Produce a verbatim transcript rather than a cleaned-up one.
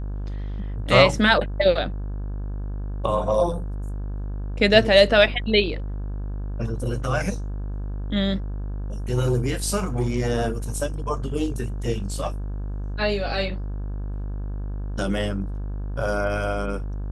آه، اه. اسمها اوتاوا. اه. كده تلاتة واحد ليا. كده تلاتة واحد. امم. كده اللي بيخسر بي... بتحسب لي برضه بوينت للتاني، صح؟ ايوه ايوه. تمام. آه